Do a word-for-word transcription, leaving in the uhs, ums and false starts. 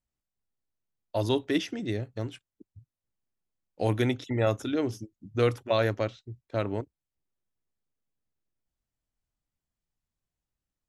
Azot beş miydi ya? Yanlış mı? Organik kimya hatırlıyor musun? Dört bağ yapar karbon.